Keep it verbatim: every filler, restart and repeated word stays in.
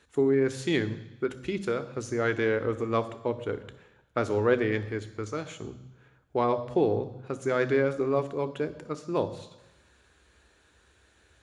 For we assume that Peter has the idea of the loved object as already in his possession, while Paul has the idea of the loved object as lost.